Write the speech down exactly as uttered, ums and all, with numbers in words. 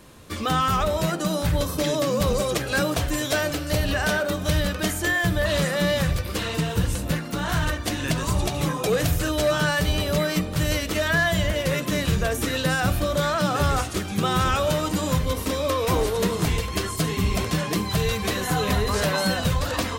معود وبخور لو تغني الأرض باسمك والثواني والدقايق تلبس الأفراح. معود وبخور بنت قصيدة